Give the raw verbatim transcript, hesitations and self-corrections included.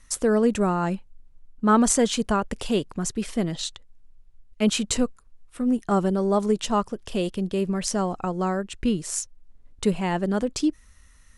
It's thoroughly dry. Mama said she thought the cake must be finished, and she took from the oven a lovely chocolate cake and gave Marcella a large piece to have another tea